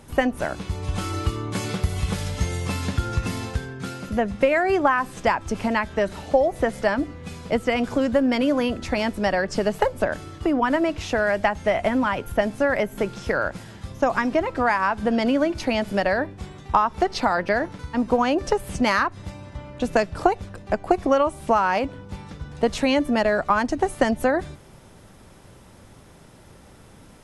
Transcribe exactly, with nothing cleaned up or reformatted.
sensor. The very last step to connect this whole system is to include the Mini-Link transmitter to the sensor. We want to make sure that the Enlight sensor is secure. So I'm going to grab the Mini-Link transmitter off the charger. I'm going to snap just a quick, a quick little slide the transmitter onto the sensor.